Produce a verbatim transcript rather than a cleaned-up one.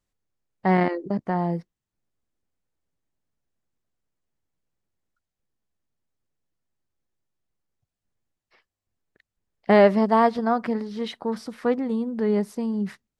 É verdade. É verdade, não, aquele discurso foi lindo e assim.